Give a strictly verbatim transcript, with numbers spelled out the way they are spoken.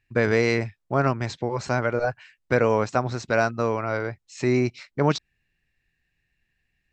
bebé, bueno, mi esposa, ¿verdad? Pero estamos esperando una bebé. Sí, y muchas